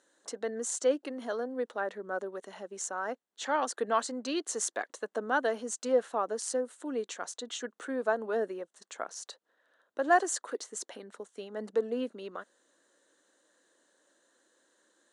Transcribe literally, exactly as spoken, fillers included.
"To have been mistaken, Helen," replied her mother with a heavy sigh. "Charles could not indeed suspect that the mother his dear father so fully trusted should prove unworthy of the trust. But let us quit this painful theme, and believe me, my